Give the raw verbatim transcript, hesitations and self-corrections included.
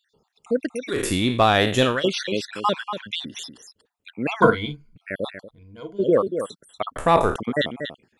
Perpetuity by generation is common. Memory and noble words are proper to man.